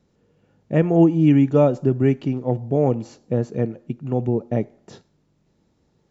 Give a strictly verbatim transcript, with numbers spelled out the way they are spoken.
M O E regards the breaking of bonds as an ignoble act